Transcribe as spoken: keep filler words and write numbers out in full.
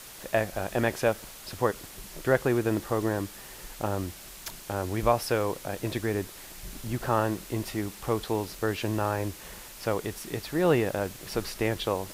uh, M X F support directly within the program. Um, uh, we've also uh, integrated Yukon into Pro Tools version nine, so it's it's really a substantial